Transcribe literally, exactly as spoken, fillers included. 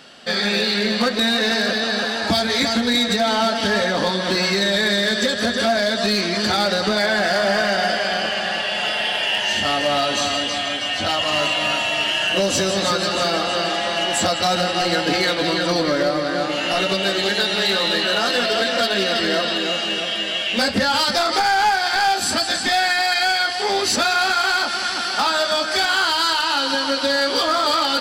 पर इतनी जाते होती है जित कैदी घर में। शाबाश शाबाश रोसे साकार नहीं अंधियां मंजूर होया हर बंदे की मिन्नत नहीं होती जनाजे की मिन्नत नहीं होती। मैं प्यार में सदके मूसा और काज़िम दे